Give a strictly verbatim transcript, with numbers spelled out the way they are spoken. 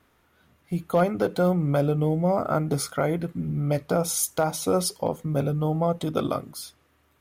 He coined the term melanoma and described metastasis of melanoma to the lungs.